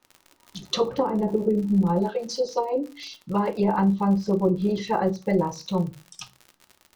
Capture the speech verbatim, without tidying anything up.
Die Tochter einer berühmten Malerin zu sein, war ihr anfangs sowohl Hilfe als Belastung.